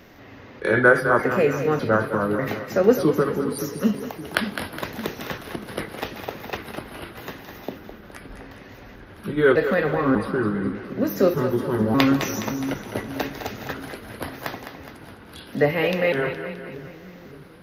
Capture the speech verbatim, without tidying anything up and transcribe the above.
And that's not the case. So what's your purpose? Yeah, the Queen of Wands. What's the Queen of Wands? The Hangman.